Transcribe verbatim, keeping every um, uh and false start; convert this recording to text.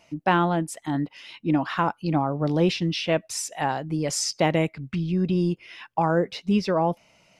balance and, you know, how, you know, our relationships, uh, the aesthetic, beauty, art. These are all